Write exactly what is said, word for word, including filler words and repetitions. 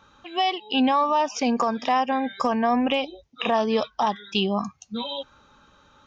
Abel y Nova se encontraron con Hombre Radioactivo.